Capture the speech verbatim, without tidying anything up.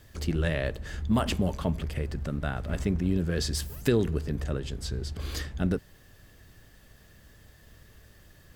Layered, much more complicated than that. I think the universe is filled with intelligences, and that